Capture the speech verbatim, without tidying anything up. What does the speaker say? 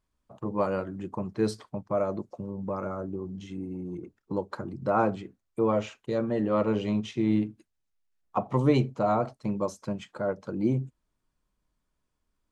para o baralho de contexto comparado com o baralho de localidade, eu acho que é melhor a gente aproveitar que tem bastante carta ali